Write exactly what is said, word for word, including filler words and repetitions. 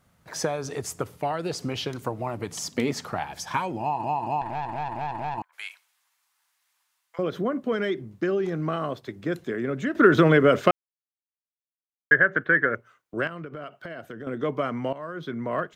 says it's the farthest mission for one of its spacecrafts. How long? Well, it's one point eight billion miles to get there. You know, Jupiter's only about five. They have to take a roundabout path. They're going to go by Mars in March.